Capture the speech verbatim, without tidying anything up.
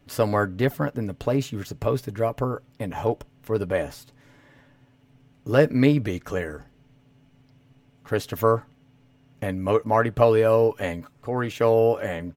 somewhere different than the place you were supposed to drop her and hope for the best. Let me be clear. Christopher and Mo- Marty Polio and Corey Scholl and